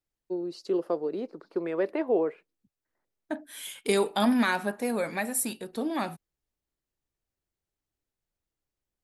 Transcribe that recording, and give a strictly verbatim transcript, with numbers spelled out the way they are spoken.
o estilo favorito? Porque o meu é terror. Eu amava terror, mas assim, eu tô numa